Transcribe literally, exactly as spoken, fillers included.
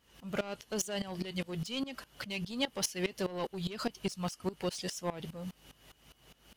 Брат занял для него денег, княгиня посоветовала уехать из Москвы после свадьбы.